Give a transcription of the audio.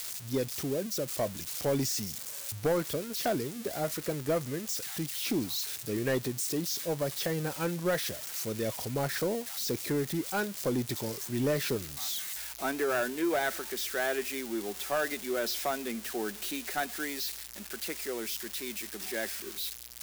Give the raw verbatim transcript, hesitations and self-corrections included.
geared towards a public policy. Bolton challenged African governments to choose the United States over China and Russia for their commercial, security, and political relations. Under our new Africa strategy, we will target U S funding toward key countries and particular strategic objectives.